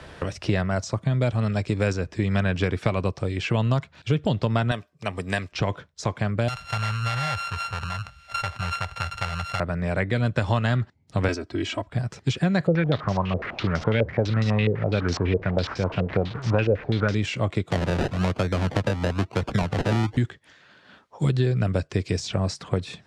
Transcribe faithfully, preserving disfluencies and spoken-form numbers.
vagy kiemelt szakember, hanem neki vezetői, menedzseri feladatai is vannak, és hogy ponton már nem, nem hogy nem csak szakember, hanem már elsősorban szakmai sapkát kellene felvenni a reggelente, hanem a vezetői sapkát. És ennek azért gyakran vannak csúnya következményei. Az előző héten beszéltem több vezetővel is, akik a múlt agyban ebben bukott napot elütjük, hogy nem vették észre azt, hogy